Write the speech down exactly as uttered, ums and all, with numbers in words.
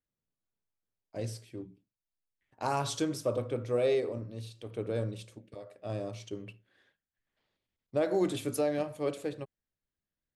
Ice Cube. Ah, stimmt, es war Doktor Dre und nicht Doktor Dre und nicht Tupac. Ah ja, stimmt. Na gut, ich würde sagen, wir haben für heute vielleicht noch.